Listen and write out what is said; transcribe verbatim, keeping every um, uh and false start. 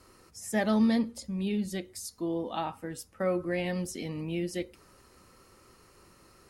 Settlement Music School offers programs in music